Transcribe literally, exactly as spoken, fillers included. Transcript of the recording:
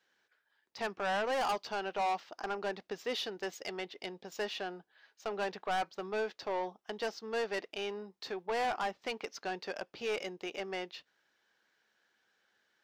Temporarily, I'll turn it off, and I'm going to position this image in position. So I'm going to grab the Move tool and just move it in to where I think it's going to appear in the image.